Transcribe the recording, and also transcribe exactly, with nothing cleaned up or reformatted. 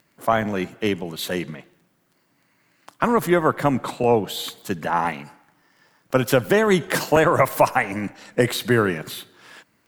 finally able to save me. I don't know if you ever come close to dying, but it's a very clarifying experience.